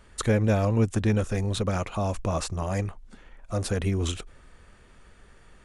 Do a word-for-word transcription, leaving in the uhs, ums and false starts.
came down with the dinner things about half past nine and said he was